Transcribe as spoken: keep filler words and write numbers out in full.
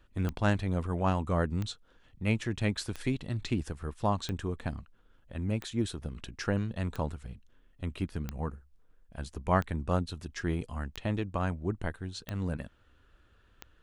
In the planting of her wild gardens, nature takes the feet and teeth of her flocks into account, and makes use of them to trim and cultivate, and keep them in order, as the bark and buds of the tree are tended by woodpeckers and linnet.